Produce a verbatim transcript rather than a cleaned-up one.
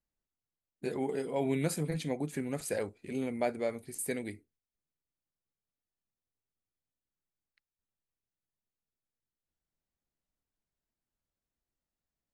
او النصر ما كانش موجود في المنافسه قوي الا لما بعد بقى ما كريستيانو جه.